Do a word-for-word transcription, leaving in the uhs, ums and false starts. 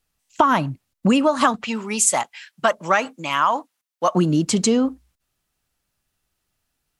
Fine, we will help you reset. But right now, what we need to do